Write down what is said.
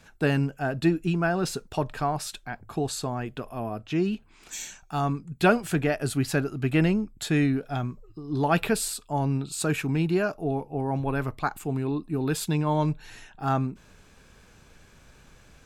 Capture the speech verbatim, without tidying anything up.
then uh, do email us at podcast at courtsci dot org. Um, don't forget, as we said at the beginning, to um, like us on social media or, or on whatever platform you're, you're listening on. Um,